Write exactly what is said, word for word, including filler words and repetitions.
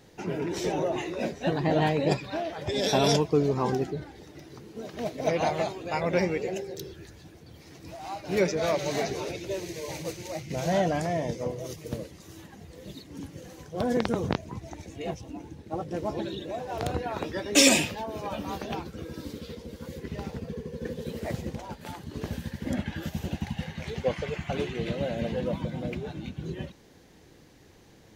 লাহে লাহেকে আৰম্ভ কৰিব ভাবলৈকে ডাঙৰটো আহি গৈ কি হৈছে নাহে নাহে খালি